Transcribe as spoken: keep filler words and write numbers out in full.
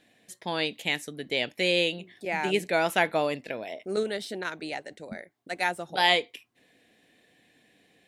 this point, cancel the damn thing. Yeah. These girls are going through it. Luna should not be at the tour. Like, as a whole. Like,